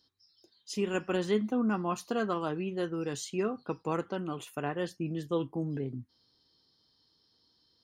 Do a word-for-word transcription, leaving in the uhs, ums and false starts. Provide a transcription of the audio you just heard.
S'hi representa una mostra de la vida d'oració que porten els frares dins del convent.